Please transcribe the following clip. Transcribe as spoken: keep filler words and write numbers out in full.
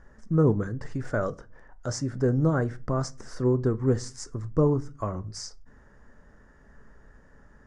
moment he felt as if the knife passed through the wrists of both arms.